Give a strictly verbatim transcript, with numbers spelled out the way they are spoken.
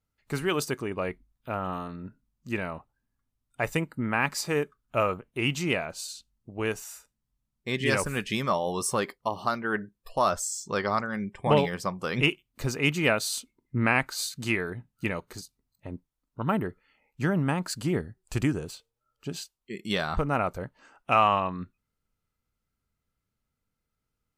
because realistically, like, um, you know, I think max hit of A G S with A G S you know, into Gmail was like a hundred plus, like one hundred twenty well, or something. Because A G S max gear, you know, because and reminder, you're in max gear to do this. Just yeah, putting that out there. Um,